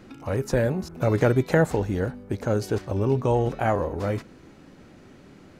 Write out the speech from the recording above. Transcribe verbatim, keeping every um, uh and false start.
by its ends. Now we got to be careful here because there's a little gold arrow right